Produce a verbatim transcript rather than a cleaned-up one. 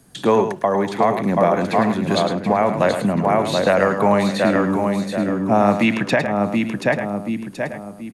scope are we talking about in terms of just wildlife numbers that are going to uh, be protected? Uh, be protected? Uh, be protected? Uh, be protected?